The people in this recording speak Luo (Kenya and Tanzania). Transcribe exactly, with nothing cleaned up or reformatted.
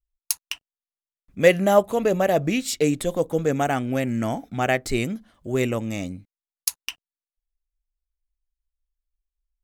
Medna okombe mar abich ei tok okombe mar ang'wen no marateng' welo ng'eny.